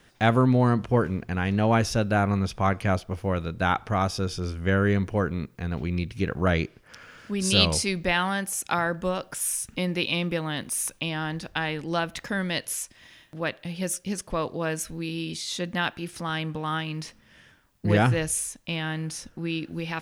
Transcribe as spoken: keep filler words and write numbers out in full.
ever more important. And I know I said that on this podcast before, that that process is very important and that we need to get it right. We so. need to balance our books in the ambulance. And I loved Kermit's, what his, his quote was, we should not be flying blind with yeah. this. And we, we have